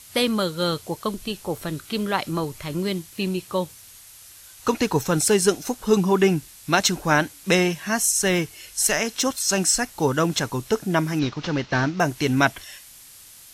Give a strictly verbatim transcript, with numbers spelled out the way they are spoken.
tê em giê của Công ty Cổ phần Kim loại Màu Thái Nguyên Vimico. Công ty Cổ phần Xây dựng Phúc Hưng Holding, mã chứng khoán bê hát xê sẽ chốt danh sách cổ đông trả cổ tức năm hai nghìn không trăm mười tám bằng tiền mặt